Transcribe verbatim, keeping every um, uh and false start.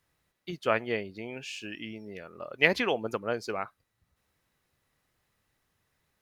一转眼已经十一年了。你还记得我们怎么认识吗？